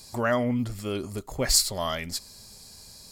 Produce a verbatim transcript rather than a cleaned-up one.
ground the, the quest lines.